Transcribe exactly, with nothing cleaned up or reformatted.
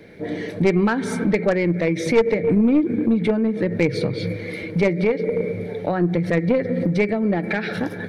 de más de cuarenta y siete mil millones de pesos. Y ayer o antes de ayer llega una caja